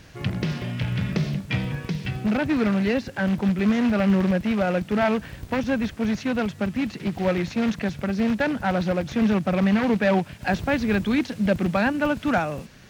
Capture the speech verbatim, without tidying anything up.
Ràdio Granollers, en compliment de la normativa electoral, posa a disposició dels partits i coalicions que es presenten a les eleccions al Parlament Europeu espais gratuïts de propaganda electoral.